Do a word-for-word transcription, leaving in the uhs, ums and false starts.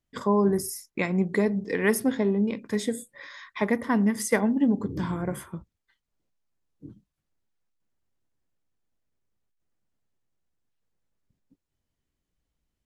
خالص يعني، بجد الرسم خلاني اكتشف حاجات عن نفسي عمري ما كنت هعرفها.